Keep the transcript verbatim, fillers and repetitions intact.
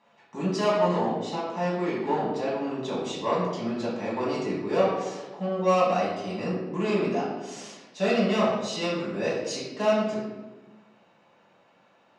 문자 번호 샵 팔구일공, 짧은 문자 오십 원, 긴 문자 백 원이 들고요. 콩과 마이케이는 무료입니다. 저희는요, 씨엠블루의 직감 듣